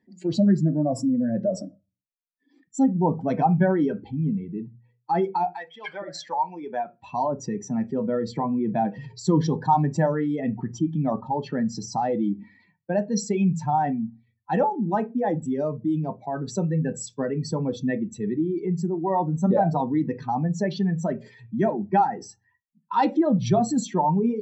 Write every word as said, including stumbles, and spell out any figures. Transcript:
For some reason, everyone else on the internet doesn't. It's like, look, like I'm very opinionated. I, I, I feel very strongly about politics, and I feel very strongly about social commentary and critiquing our culture and society. But at the same time, I don't like the idea of being a part of something that's spreading so much negativity into the world. And sometimes yeah. I'll read the comment section and it's like, yo, guys, I feel just as strongly